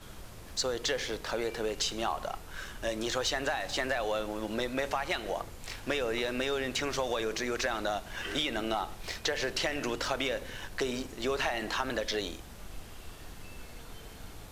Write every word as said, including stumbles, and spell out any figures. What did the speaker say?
所以这是特别特别奇妙的。呃，你说现在现在我我没没发现过，没有也没有人听说过有只有这样的异能啊。这是天主特别给犹太人他们的旨意。